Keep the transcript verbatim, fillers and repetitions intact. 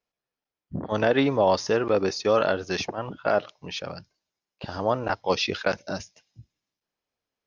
هنری معاصر و بسیار ارزشمند خلق میشود که همان نقاشی خط است.